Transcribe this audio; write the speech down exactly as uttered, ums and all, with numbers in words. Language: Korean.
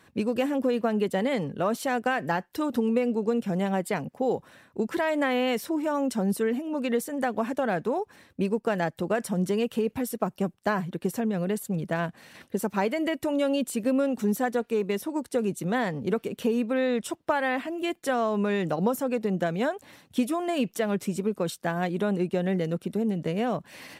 미국의 한 고위 관계자는 러시아가 나토 동맹국은 겨냥하지 않고 우크라이나에 소형 전술 핵무기를 쓴다고 하더라도 미국과 나토가 전쟁에 개입할 수밖에 없다 이렇게 설명을 했습니다. 그래서 바이든 대통령이 지금은 군사적 개입에 소극적이지만 이렇게 개입을 촉발할 한계점을 넘어서게 된다면 기존의 입장을 뒤집을 것이다 이런 의견을 내놓기도 했는데요.